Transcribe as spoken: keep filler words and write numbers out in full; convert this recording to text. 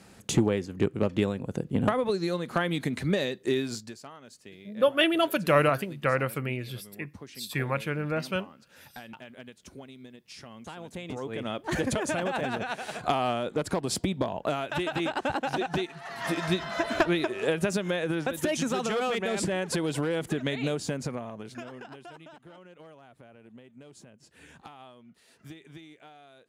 two ways of, do, of dealing with it. You know, probably the only crime you can commit is dishonesty. No, maybe not for Dota. I think Dota for me is just it, it's too much of an investment. And, and, and it's twenty minute chunks simultaneously broken up. Simultaneously. Uh, that's called a speedball. Uh, the, the, the, the, the, it doesn't matter. Let's the, take the, this the on the joke road, made man. no sense. It was riffed. It made no sense at all. There's no, there's no need to groan it or laugh at it. It made no sense. Um, the the uh,